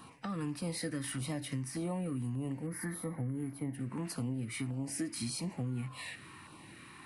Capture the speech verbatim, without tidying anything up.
奥能建设的属下全资拥有营运公司是红叶建筑工程有限公司及新红叶。